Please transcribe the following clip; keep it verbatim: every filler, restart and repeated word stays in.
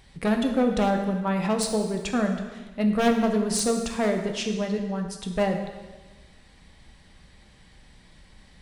began to grow dark when my household returned, and grandmother was so tired that she went at once to bed.